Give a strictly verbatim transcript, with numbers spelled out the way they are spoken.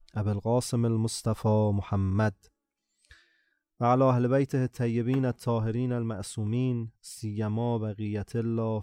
أبي القاسم المصطفى محمد و علی اهل بیته الطیبین الطاهرین المعصومین سیما بقیة الله